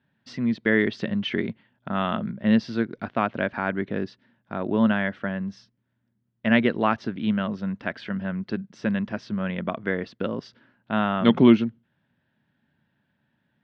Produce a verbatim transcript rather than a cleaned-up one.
these barriers to entry. Um, and this is a, a thought that I've had because uh, Will and I are friends, and I get lots of emails and texts from him to send in testimony about various bills. Um, no collusion.